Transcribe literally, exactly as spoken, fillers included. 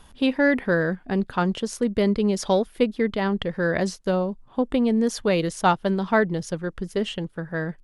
He heard her, unconsciously bending his whole figure down to her as though hoping in this way to soften the hardness of her position for her.